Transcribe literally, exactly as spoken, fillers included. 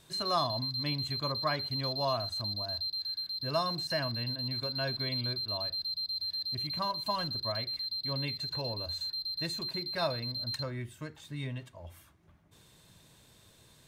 This alarm means you've got a break in your wire somewhere. The alarm's sounding and you've got no green loop light. If you can't find the break, you'll need to call us. This will keep going until you switch the unit off.